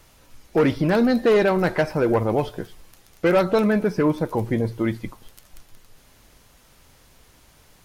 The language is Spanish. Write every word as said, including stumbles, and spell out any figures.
Originalmente era una casa de guardabosques, pero actualmente se usa con fines turísticos.